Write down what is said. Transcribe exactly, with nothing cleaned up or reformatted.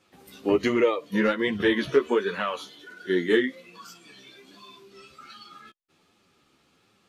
We'll do it up. You know what I mean? Vegas Pit Boys in house. Hey, hey.